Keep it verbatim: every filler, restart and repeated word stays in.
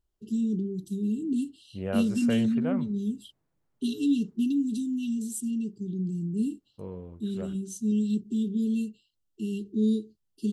Okuyordu muhtemelen de. Niyazi Evde Sayın filan mı? meyveleri var. E, evet, benim hocam Niyazi Sayın ekolündendi. Oo, güzel. E, sonra hatta böyle e, o